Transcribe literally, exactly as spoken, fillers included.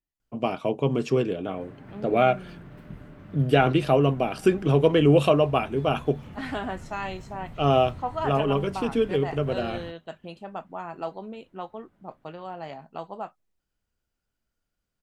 ลำบากเขาก็มาช่วยเหลือเราอืแต่ว่ามยามที่เขาลำบากซึ่งเราก็ไม่รู้ว่าเขาลำบากหรือเปล่า อ่าใช่ใช่ เออเขาก็อาจเราเราก็จะลำบาช่วยช่วยเหลือกด้วยแหละเออธรรมดาแต่เพียงแค่แบบว่าเราก็ไม่เราก็แบบเขาเรียกว่าอะไรอ่ะเราก็แบบ